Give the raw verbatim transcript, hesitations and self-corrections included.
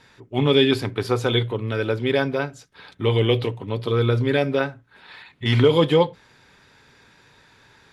Uno de ellos empezó a salir con una de las Mirandas, luego el otro con otro de las Miranda, y luego yo